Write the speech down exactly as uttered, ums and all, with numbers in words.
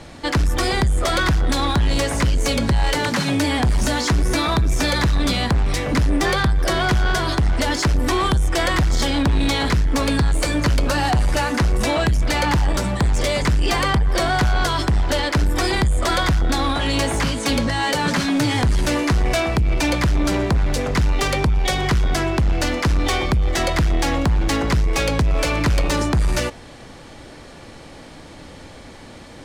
Смысла ноль, если тебя рядом нет. Зачем солнце мне в одинаково? Для чего, скажи мне, луна с эн тэ вэ? Как твой взгляд светит ярко. В этом смысла ноль, если тебя рядом нет.